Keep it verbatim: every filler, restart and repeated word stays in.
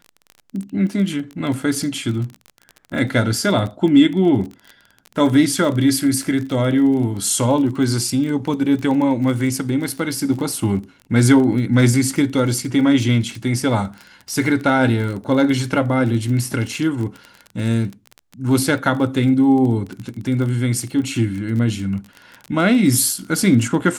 Entendi. Não, faz sentido. É, cara, sei lá, comigo, talvez se eu abrisse um escritório solo e coisa assim, eu poderia ter uma, uma vivência bem mais parecida com a sua. Mas eu, mas em escritórios que tem mais gente, que tem, sei lá, secretária, colegas de trabalho, administrativo, é, você acaba tendo, tendo a vivência que eu tive, eu imagino. Mas, assim, de qualquer